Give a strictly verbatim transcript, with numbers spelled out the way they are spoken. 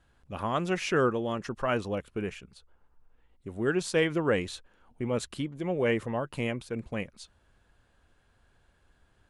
The Hans are sure to launch reprisal expeditions. If we're to save the race, we must keep them away from our camps and plants.